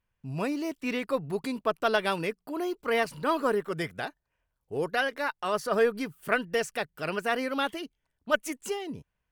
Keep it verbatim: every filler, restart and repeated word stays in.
मैले तिरेको बुकिङ पत्ता लगाउने कुनै प्रयास नगरेको देख्दा होटलका असहयोगी फ्रन्ट डेस्कका कर्मचारीहरूमाथि म चिच्याएँ नि।